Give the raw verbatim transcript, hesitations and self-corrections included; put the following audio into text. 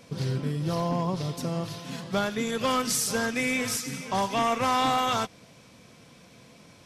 خیلی یادتم ولی قصه نیست آقا را